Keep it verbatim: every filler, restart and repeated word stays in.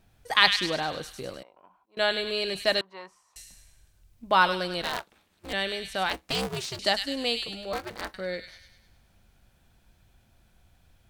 it's actually what I was feeling. You know what I mean? Instead of just bottling it up. You know what I mean? So I think we should definitely make more of an effort